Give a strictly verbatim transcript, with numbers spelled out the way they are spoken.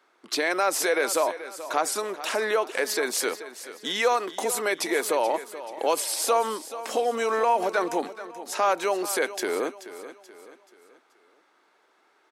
제나셀에서 가슴 탄력 에센스, 이연 코스메틱에서 어썸 포뮬러 화장품 사 종 세트,